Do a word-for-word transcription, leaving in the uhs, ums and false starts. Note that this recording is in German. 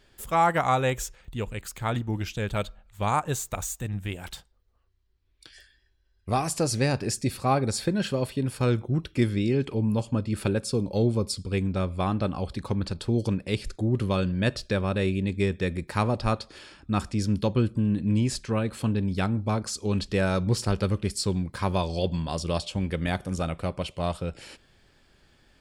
Frage, Alex, die auch Excalibur gestellt hat, war es das denn wert? War es das wert, ist die Frage. Das Finish war auf jeden Fall gut gewählt, um nochmal die Verletzung over zu bringen. Da waren dann auch die Kommentatoren echt gut, weil Matt, der war derjenige, der gecovert hat nach diesem doppelten Knee-Strike von den Young Bucks und der musste halt da wirklich zum Cover robben. Also du hast schon gemerkt an seiner Körpersprache,